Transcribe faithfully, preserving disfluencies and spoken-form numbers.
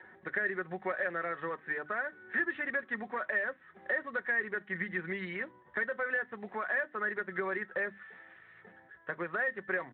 Такая, ребят, буква Н оранжевого цвета. Следующая, ребятки, буква С. С вот такая, ребятки, в виде змеи. Когда появляется буква С, она, ребята, говорит С. Такой, знаете, прям